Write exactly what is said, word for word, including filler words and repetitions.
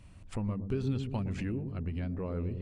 From a business point of view, I began Royally